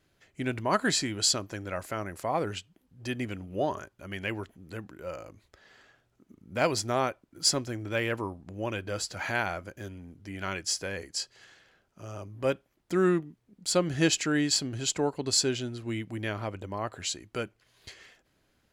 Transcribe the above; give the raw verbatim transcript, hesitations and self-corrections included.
You know, democracy was something that our founding fathers didn't even want. I mean, they were, they, uh, that was not something that they ever wanted us to have in the United States. Um, but through some history, some historical decisions, we, we now have a democracy. But